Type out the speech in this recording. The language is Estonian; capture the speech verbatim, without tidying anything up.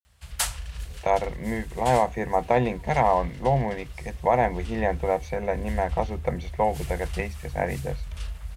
Tar müüb laevafirma Tallink ära, on loomulik, et varem või hiljem tuleb selle nime kasutamisest loobuda ka teistes ärides.